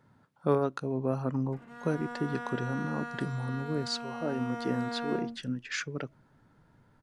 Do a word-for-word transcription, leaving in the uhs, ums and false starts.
Aba bagabo bahanwa kuko hari itegeko rihana buri muntu wese wahaye mugenzi we ikintu gishobora